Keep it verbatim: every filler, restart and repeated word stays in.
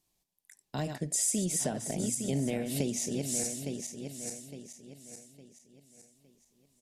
I could see something in their faces.